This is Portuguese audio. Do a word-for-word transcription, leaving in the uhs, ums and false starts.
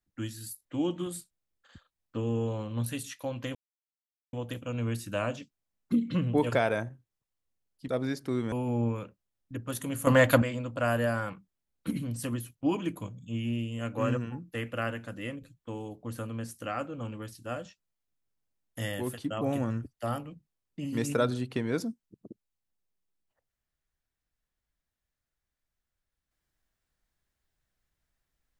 dos estudos. Tô, não sei se te contei, voltei para a universidade. Pô, Eu, cara, que tava os estudos, velho. eu- depois que eu me formei, acabei indo para a área de serviço público e agora eu Uhum. voltei para a área acadêmica. Estou cursando mestrado na universidade é, Pô, que federal bom, aqui do mano. estado. E Mestrado de quê mesmo?